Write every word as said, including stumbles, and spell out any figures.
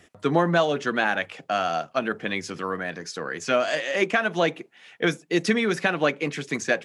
the more melodramatic uh, underpinnings of the romantic story. So it, it kind of like, it was, it to me, it was kind of like interesting set